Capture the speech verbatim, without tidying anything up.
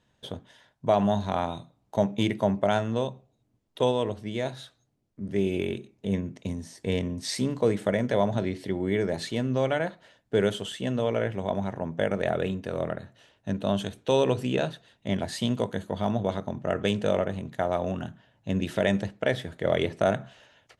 Eso. Vamos a com- ir comprando todos los días de, en, en, en cinco diferentes, vamos a distribuir de a cien dólares, pero esos cien dólares los vamos a romper de a veinte dólares. Entonces, todos los días, en las cinco que escojamos, vas a comprar veinte dólares en cada una, en diferentes precios que vaya a estar.